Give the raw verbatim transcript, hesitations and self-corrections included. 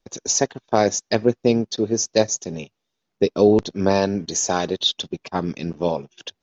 sacrificed everything to his destiny, the old man decided to become involved.